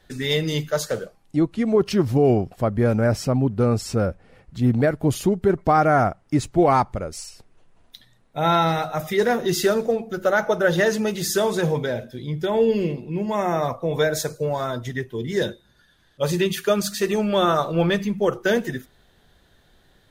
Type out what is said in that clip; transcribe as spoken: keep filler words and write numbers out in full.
C B N Cascavel. E o que motivou, Fabiano, essa mudança de Mercosuper para Expoapras? A, a feira esse ano completará a quadragésima edição, Zé Roberto. Então, numa conversa com a diretoria, nós identificamos que seria uma, um momento importante de